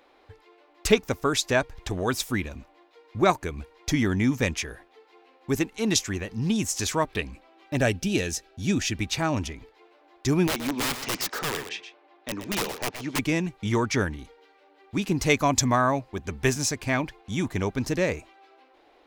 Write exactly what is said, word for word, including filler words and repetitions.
Take the first step towards freedom. Welcome to your new venture. With an industry that needs disrupting and ideas you should be challenging. Doing what you love takes courage, and we'll help you begin your journey. We can take on tomorrow with the business account you can open today.